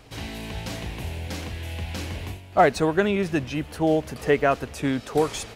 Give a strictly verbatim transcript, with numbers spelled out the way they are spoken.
All right, so we're going to use the Jeep tool to take out the two Torx